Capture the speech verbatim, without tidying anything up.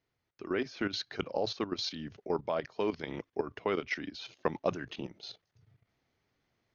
The racers could also receive or buy clothing or toiletries from other teams.